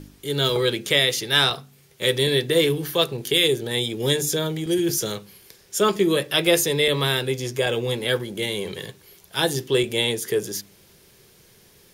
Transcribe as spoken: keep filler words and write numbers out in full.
you know, really cashing out. At the end of the day, who fucking cares, man? You win some, you lose some. Some people, I guess in their mind, they just got to win every game, man. I just play games because it's